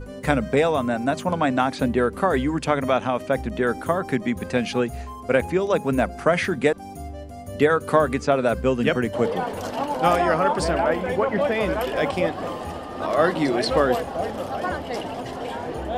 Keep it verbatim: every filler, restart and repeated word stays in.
kind of bail on that. And that's one of my knocks on Derek Carr. You were talking about how effective Derek Carr could be potentially, but I feel like when that pressure gets, Derek Carr gets out of that building yep. pretty quickly. No, you're one hundred percent right. What you're saying, I can't argue as far as